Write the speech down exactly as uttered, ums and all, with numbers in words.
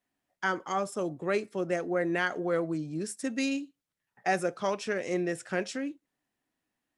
I'm also grateful that we're not where we used to be as a culture in this country.